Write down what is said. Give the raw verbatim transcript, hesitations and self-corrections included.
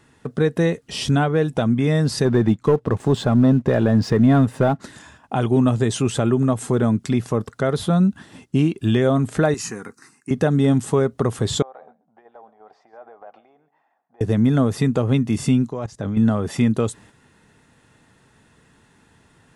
intérprete, Schnabel también se dedicó profusamente a la enseñanza. Algunos de sus alumnos fueron Clifford Carson y Leon Fleischer, y también fue profesor de la Universidad de Berlín desde mil novecientos veinticinco hasta mil novecientos